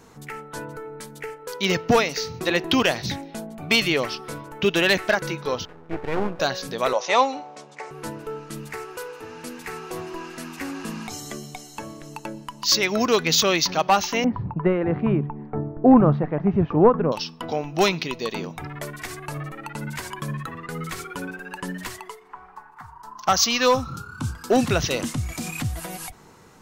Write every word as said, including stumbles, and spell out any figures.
Y después de lecturas, vídeos, tutoriales prácticos y preguntas de evaluación, seguro que sois capaces de elegir unos ejercicios u otros con buen criterio. Ha sido un placer.